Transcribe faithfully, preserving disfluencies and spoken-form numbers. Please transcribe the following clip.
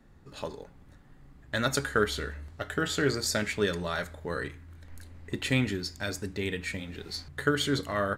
the puzzle. And that's a cursor. A cursor is essentially a live query. It changes as the data changes. Cursors are